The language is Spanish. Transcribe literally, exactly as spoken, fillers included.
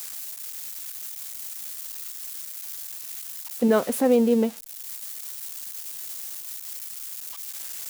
No, está bien, dime.